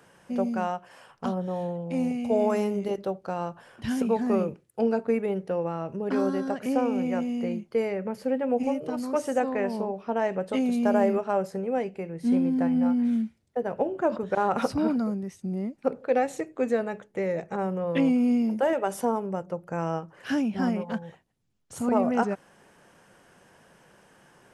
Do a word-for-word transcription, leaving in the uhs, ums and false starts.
ええ。とか、あ、あえの、公園でえ。とか、はすいはい。ごく音楽イベントは無料でたああ、くええさんやっていええ。て、ま、それでもほええ、んの楽し少しだけ、そう、そう。払えばちょっとしたライブええ。ハウスには行けるうーしみたいな。ん。ただ音あ、楽が、そうなんですね。クラシックじゃなくて、あえの、えええ。例えばサンバとか、あはいはい。あ、のそういうイそう、あメージあ